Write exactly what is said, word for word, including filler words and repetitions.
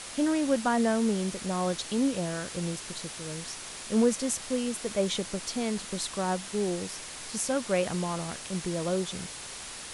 Henry would by no means acknowledge any error in these particulars, and was displeased that they should pretend to prescribe rules to so great a monarch and theologian.